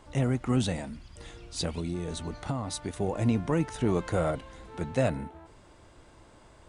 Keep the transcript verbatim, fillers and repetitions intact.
Eric Rosen. Several years would pass before any breakthrough occurred, but then